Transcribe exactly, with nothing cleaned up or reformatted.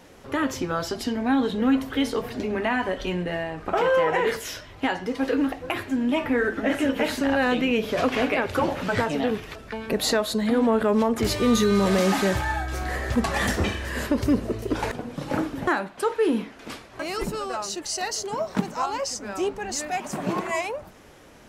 was dat ze normaal dus nooit fris of limonade in de pakketten oh, hebben. Dus, ja, dit wordt ook nog echt een lekker, lekker echt een uh, dingetje. Oké, okay, okay, nou, kom op, we gaan het doen. Ik heb zelfs een heel mooi romantisch inzoom momentje. Nou, toppie. Heel veel succes nog met alles. Diepe respect voor iedereen.